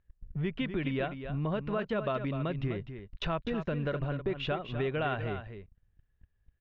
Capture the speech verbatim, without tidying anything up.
Wikipedia महत्त्वाच्या बाबींमध्ये छापील संदर्भांपेक्षा वेगळा आहे.